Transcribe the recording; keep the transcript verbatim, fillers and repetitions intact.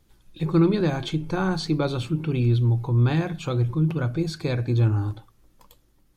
L'economia della città si basa sul turismo, commercio, agricoltura, pesca e artigianato.